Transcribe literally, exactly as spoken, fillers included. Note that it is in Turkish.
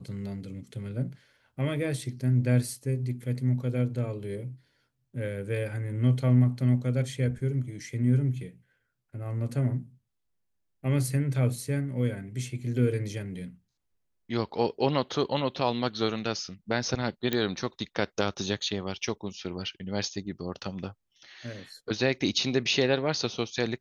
olmadığındandır muhtemelen. Ama gerçekten derste dikkatim o kadar dağılıyor. Ee, ve hani not almaktan o kadar şey yapıyorum ki, üşeniyorum ki. Hani anlatamam. Ama senin tavsiyen o yani. Bir şekilde öğreneceğim diyorsun. Yok, o, o notu o notu almak zorundasın. Ben sana hak veriyorum. Çok dikkat dağıtacak şey var. Çok unsur var. Üniversite gibi ortamda. Evet. Özellikle içinde bir şeyler varsa sosyallik